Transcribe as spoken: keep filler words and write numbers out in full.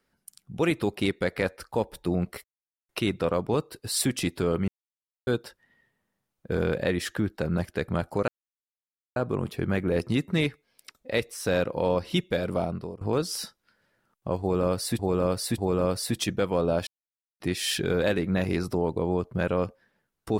Borítóképeket kaptunk két darabot, Szücsitől mindöt, el is küldtem nektek már korábban, úgyhogy meg lehet nyitni. Egyszer a Hipervándorhoz, ahol a, Szücsi, ahol a, Szücsi, ahol a Szücsi bevallás is elég nehéz dolga volt, mert a